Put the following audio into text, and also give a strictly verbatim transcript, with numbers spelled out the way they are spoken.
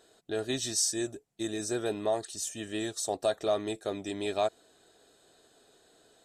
Le régicide et les événements qui suivirent sont acclamés comme des miracles.